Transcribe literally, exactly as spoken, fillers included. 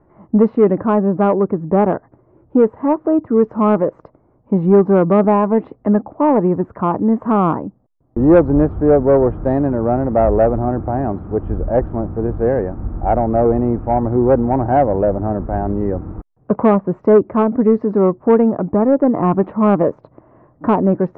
This year, De Keyser's outlook is better. He is halfway through his harvest. His yields are above average, and the quality of his cotton is high. The yields in this field where we're standing are running about eleven hundred pounds, which is excellent for this area. I don't know any farmer who wouldn't want to have an eleven hundred pound yield. Across the state, cotton producers are reporting a better-than-average harvest. Cotton acres